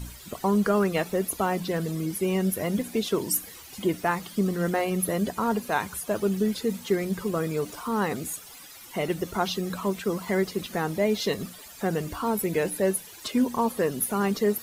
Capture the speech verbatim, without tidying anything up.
for ongoing efforts by German museums and officials to give back human remains and artefacts that were looted during colonial times. Head of the Prussian Cultural Heritage Foundation, Hermann Pasinger, says too often scientists